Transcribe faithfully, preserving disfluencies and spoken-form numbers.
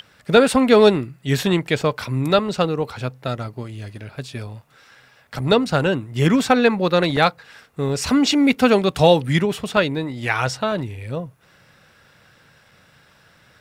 그 다음에 성경은 예수님께서 감람산으로 가셨다라고 이야기를 하지요. 감람산은 예루살렘보다는 약 삼십 미터 정도 더 위로 솟아있는 야산이에요.